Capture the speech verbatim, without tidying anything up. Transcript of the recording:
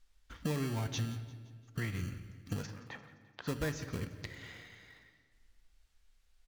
What are we watching, reading, listening to? So basically,